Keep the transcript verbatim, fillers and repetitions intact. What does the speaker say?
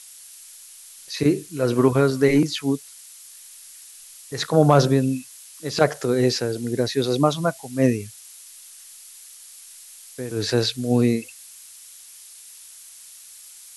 Sí, Las Brujas de Eastwood es como más bien, exacto, esa es muy graciosa, es más una comedia, pero esa es muy,